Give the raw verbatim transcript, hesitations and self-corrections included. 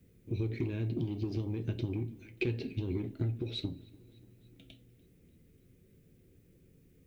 Reculade, il est désormais attendu à quatre virgule un pour cent.